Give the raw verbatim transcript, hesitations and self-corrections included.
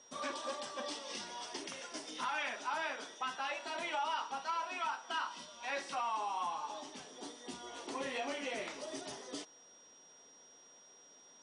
A ver, a ver, patadita arriba, va, patada arriba, ta. Eso. Muy bien, muy bien.